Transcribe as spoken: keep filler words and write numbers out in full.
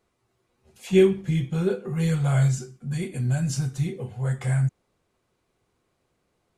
Few people realize the immensity of vacancies.